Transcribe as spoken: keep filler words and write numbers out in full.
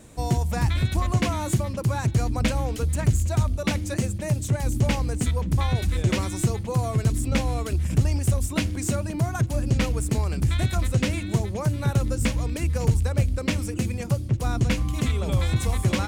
All that polarized from the back of my dome. The texture of the lecture is then transformed into a poem. Yeah. Your rhymes are so boring, I'm snoring. Leave me so sleepy, Shirley Murdoch wouldn't know it's morning. Here comes the Negro, one night of the zoo amigos that make the music, leaving you hooked by the kilo. Talking loud.